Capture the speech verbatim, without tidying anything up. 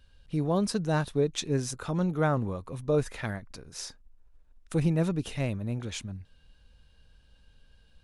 He wanted that which is the common groundwork of both characters, for he never became an Englishman.